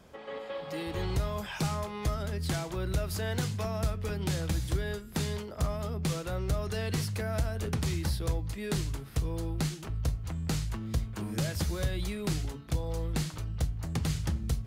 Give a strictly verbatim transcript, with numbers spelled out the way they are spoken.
Didn't know how much I would love Santa Barbara, never driven up, but I know that it's gotta be so beautiful. That's where you were born.